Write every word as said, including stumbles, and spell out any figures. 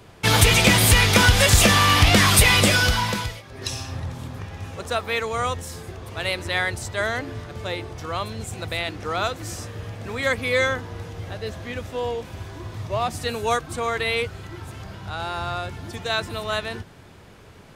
What's up, Vader Worlds? My name's Aaron Stern. I play drums in the band Drugs. And we are here at this beautiful Boston Warped Tour date, uh, two thousand eleven.